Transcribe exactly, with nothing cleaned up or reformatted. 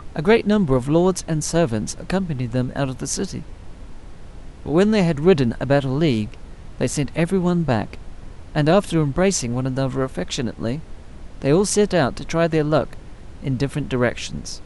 A great number of lords and servants accompanied them out of the city. But when they had ridden about a league, they sent every one back, and after embracing one another affectionately, they all set out to try their luck in different directions.